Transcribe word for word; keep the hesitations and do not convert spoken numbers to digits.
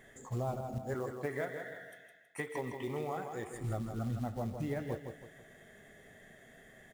escolar del Ortega, que continúa, es la, la misma cuantía, pues,